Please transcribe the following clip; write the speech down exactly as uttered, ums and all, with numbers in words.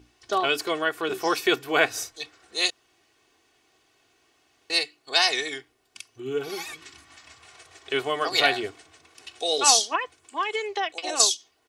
Stop. I was going right for the force field west. Yeah. Yeah. Wow. There's one right oh, beside yeah. you. Balls. Oh, what? Why didn't that kill?